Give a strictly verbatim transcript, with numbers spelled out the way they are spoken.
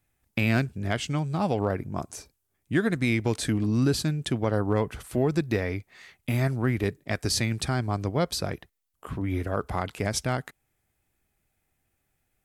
and National Novel Writing Month. You're going to be able to listen to what I wrote for the day and read it at the same time on the website, create art podcast dot com.